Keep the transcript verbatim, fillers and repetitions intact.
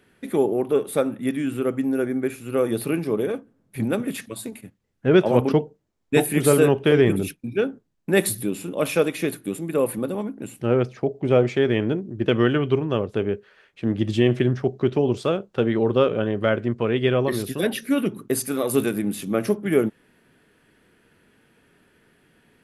ki o orada sen yedi yüz lira, bin lira, bin beş yüz lira yatırınca oraya filmden bile çıkmasın ki. Evet Ama bak, burada çok çok güzel bir Netflix'te noktaya çok kötü değindin. çıkınca next diyorsun. Aşağıdaki şeye tıklıyorsun. Bir daha o filme devam etmiyorsun. Evet, çok güzel bir şeye değindin. Bir de böyle bir durum da var tabii. Şimdi gideceğin film çok kötü olursa tabii orada hani verdiğin parayı geri Eskiden alamıyorsun. çıkıyorduk. Eskiden az ödediğimiz için. Ben çok biliyorum.